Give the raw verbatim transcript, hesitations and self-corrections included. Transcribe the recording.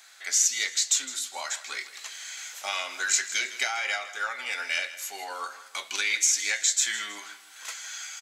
a C X two swash plate. Um, there's a good guide out there on the internet for a Blade C X two